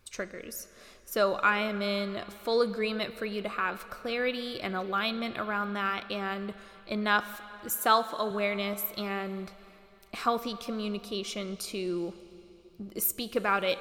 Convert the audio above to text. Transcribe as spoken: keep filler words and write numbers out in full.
triggers. So I am in full agreement for you to have clarity and alignment around that, and enough self-awareness and healthy communication to speak about it